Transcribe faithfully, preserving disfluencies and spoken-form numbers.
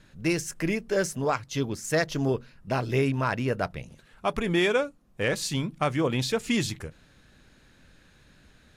descritas no artigo sétimo da Lei Maria da Penha. A primeira é, sim, a violência física.